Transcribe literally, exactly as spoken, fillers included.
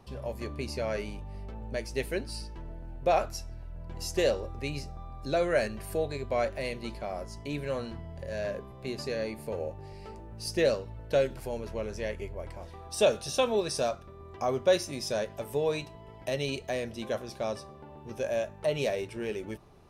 of your P C I E makes a difference, but still these lower end four gigabyte A M D cards, even on uh, P C I E four, still don't perform as well as the eight gigabyte card. So to sum all this up, I would basically say avoid any A M D graphics cards with uh, any age really. With